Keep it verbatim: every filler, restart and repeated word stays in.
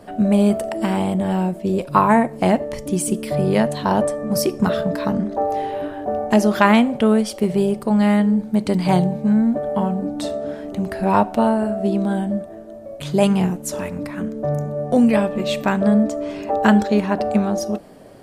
mit einer V R-App, die sie kreiert hat, Musik machen kann. Also rein durch Bewegungen mit den Händen und dem Körper, wie man Klänge erzeugen kann. Unglaublich spannend. André hat immer so